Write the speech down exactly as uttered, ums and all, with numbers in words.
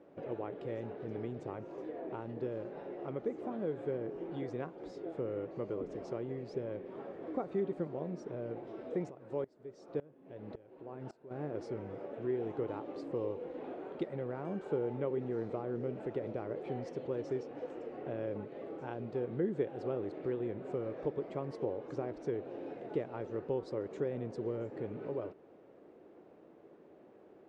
a white cane in the meantime, and uh, I'm a big fan of uh, using apps for mobility, so I use uh, quite a few different ones, uh, things like Voice Vista and uh, Blind Square are some really good apps for getting around, for knowing your environment, for getting directions to places. Um, and uh, Move It as well is brilliant for public transport, because I have to get either a bus or a train into work, and oh well,